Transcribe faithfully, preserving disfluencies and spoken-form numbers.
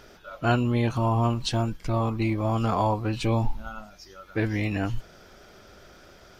من می خواهم چند تا لیوان آبجو ببینم.